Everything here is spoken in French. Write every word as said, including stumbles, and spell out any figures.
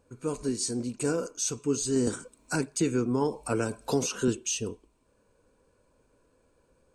La plupart des syndicats s'opposèrent activement à la conscription.